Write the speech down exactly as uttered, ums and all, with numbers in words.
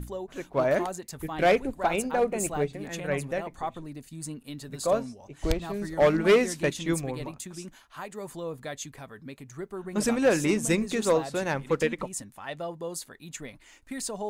required to try to find out an equation and write that equation. Properly diffusing into the stone wall. Equations always fetch you more marks. Tubing, HydroFlow have got you covered. Make a dripper ring. Now, similarly, zinc is also an amphoteric. And five elbows for each ring. Pierce a hole